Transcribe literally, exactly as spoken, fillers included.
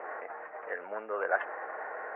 el mundo de las